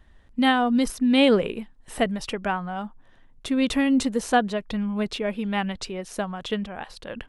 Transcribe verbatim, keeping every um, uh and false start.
"Now, Miss Maylie," said Mister Brownlow, "to return to the subject in which your humanity is so much interested.